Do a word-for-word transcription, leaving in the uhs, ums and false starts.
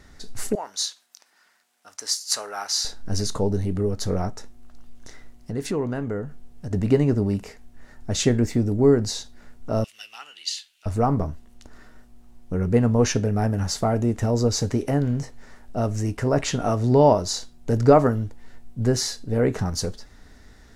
forms of this tzaras, as it's called in Hebrew, a tzarat. And if you'll remember, at the beginning of the week, I shared with you the words of Maimonides, of Rambam, where Rabbeinu Moshe ben Maimon HaSfardi tells us at the end of the collection of laws that govern this very concept,